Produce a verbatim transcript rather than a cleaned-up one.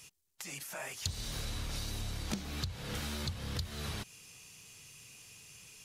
Deepfake.